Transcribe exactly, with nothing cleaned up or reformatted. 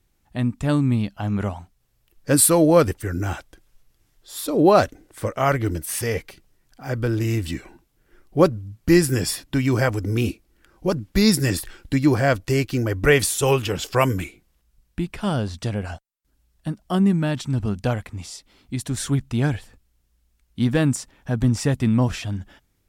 and tell me I'm wrong. And so what if you're not? So what, for argument's sake? I believe you. What business do you have with me? What business do you have taking my brave soldiers from me? Because, General, an unimaginable darkness is to sweep the earth. Events have been set in motion,